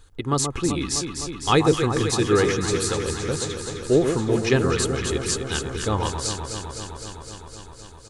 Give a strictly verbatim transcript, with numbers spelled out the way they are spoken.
It must please, either from considerations of self-interest or from more generous motives and regards.